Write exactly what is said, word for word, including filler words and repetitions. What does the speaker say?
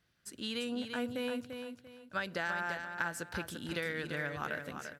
eating, I think. My dad, as a picky eater, there are a lot of things